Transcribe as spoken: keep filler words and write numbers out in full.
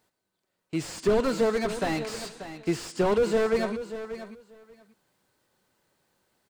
He's still deserving of thanks. He's still deserving of...